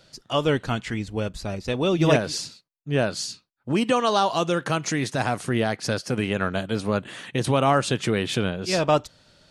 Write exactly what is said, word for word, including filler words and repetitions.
other countries' websites. That will you yes, like? Yes. We don't allow other countries to have free access to the internet. Is what is what our situation is. Yeah, about